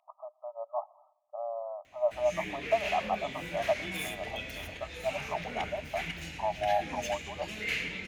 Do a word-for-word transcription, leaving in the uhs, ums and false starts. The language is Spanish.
Nos darnos cuenta de la mala sociedad en la que vivimos, al final es como una meta, como, como tú decís.